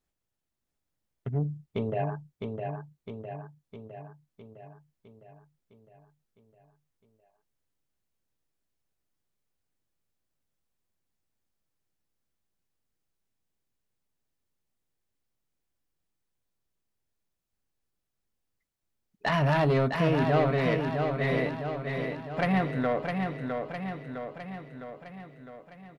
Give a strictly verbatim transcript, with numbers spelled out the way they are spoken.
Ujú, ujú, Inda, inda, inda, inda, inda, inda, inda, inda, inda. Ah, dale, ok, Ah, dale, no, ok, bre. no, Eh, bre. No, bre. eh, por Eh, ejemplo, por ejemplo, por ejemplo, por ejemplo, por ejemplo, por ejemplo, por ejemplo.